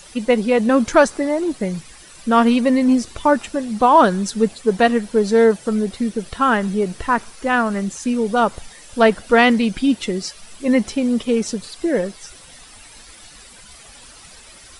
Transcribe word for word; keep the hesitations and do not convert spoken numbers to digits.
that he had no trust in anything, not even in his parchment bonds, which, the better to preserve from the tooth of time, he had packed down and sealed up, like brandy peaches, in a tin case of spirits.